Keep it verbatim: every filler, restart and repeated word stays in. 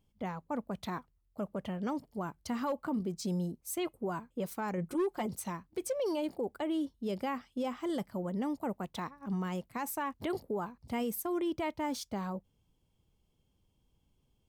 da kwarkwata. Kwarkwatar nan kuwa ta hau kan bijimi sai kuwa ya fara dukanta. Bijimin ya yi ƙoƙari ya ga ya hallaka wannan kwarkwata amma ya kasa don kuwa ta yi sauri ta tashi ta hau